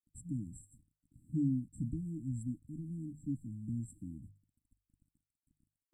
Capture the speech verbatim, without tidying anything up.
Steve, who today is the editor-in-chief of BuzzFeed.